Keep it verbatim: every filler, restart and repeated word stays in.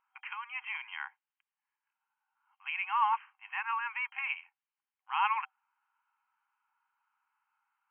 Acuna Junior Leading off is N L M V P, Ronald